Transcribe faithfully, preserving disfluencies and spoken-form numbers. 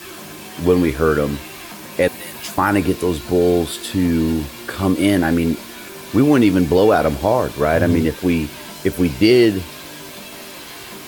when we herd them, and trying to get those bulls to come in. I mean, we wouldn't even blow at them hard, right? Mm-hmm. I mean, if we if we did